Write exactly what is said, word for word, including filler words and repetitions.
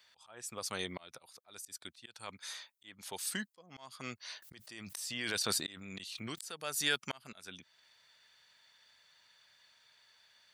heißen, was wir eben halt auch alles diskutiert haben, eben verfügbar machen mit dem Ziel, dass wir es eben nicht nutzerbasiert machen, also